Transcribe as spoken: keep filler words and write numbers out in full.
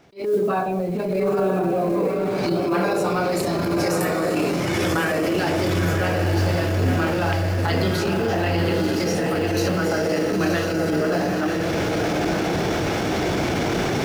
ఏలూరు పార్లమెంట్లో వేములవాడ మండలంలో మండల సమావేశాన్ని చేసినటువంటి మన జిల్లా అధ్యక్షుడు గారికి, మండల అధ్యక్షులు అలాగే చేసినటువంటి కృష్ణప్రసాద్ గారికి మండలి కూడా